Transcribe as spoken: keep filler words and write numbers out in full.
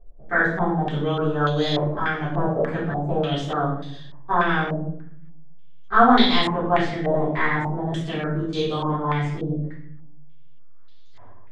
first home of the rodeo with um, the Purple Hippo Fair. So um, I want to ask a question that I asked Minister B J Bowman last week.